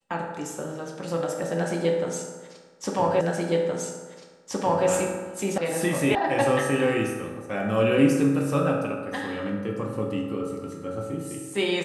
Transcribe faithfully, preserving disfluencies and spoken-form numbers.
artistas, las personas que hacen las silletas. Supongo que es las silletas. Supongo que sí, sí sabían eso. Sí, sí, eso sí lo he visto. O sea, no lo he visto en persona, pero pues obviamente por foticos y cositas así, sí. Sí,